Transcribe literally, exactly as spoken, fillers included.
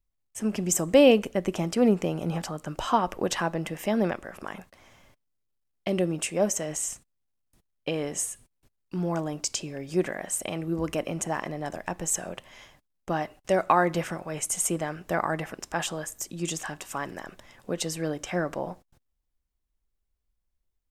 Some can be so big that they can't do anything and you have to let them pop, which happened to a family member of mine. Endometriosis is more linked to your uterus, and we will get into that in another episode. But there are different ways to see them. There are different specialists. You just have to find them, which is really terrible.